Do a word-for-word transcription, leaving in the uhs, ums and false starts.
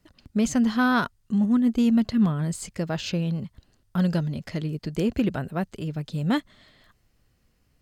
මේ සඳහා මුහුණදීමට මානසික වශයෙන් අනුගමනය කළ යුතු දේ පිළිබඳවත් ඒ වගේම